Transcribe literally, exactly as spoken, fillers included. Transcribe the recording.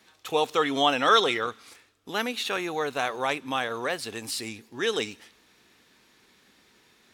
twelve thirty-one and earlier, let me show you where that Reitmeyer residency really